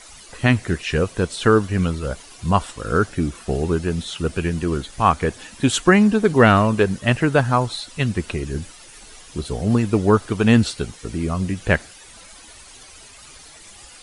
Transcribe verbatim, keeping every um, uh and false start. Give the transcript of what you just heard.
handkerchief that served him as a muffler, to fold it and slip it into his pocket, to spring to the ground and enter the house indicated, was only the work of an instant for the young detective.